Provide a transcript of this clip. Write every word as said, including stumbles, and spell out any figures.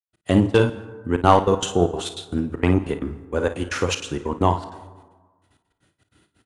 Enter Rinaldo's horse and bring him, whether he trust thee or not.